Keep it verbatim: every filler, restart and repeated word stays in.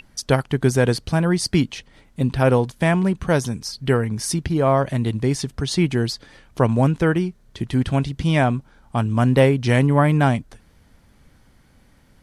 It's Doctor Gozzetta's plenary speech entitled Family Presence During C P R and Invasive Procedures from one thirty to two twenty p.m. on Monday, January ninth.